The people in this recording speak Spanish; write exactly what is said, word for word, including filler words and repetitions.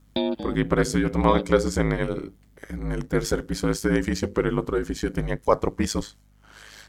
porque para esto yo tomaba clases en el, en el tercer piso de este edificio, pero el otro edificio tenía cuatro pisos.